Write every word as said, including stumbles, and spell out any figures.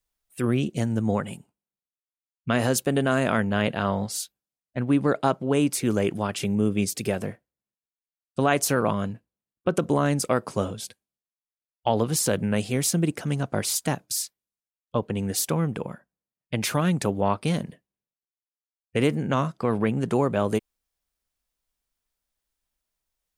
Three in the morning. My husband and I are night owls, and we were up way too late watching movies together. The lights are on, but the blinds are closed. All of a sudden, I hear somebody coming up our steps, opening the storm door, and trying to walk in. They didn't knock or ring the doorbell. They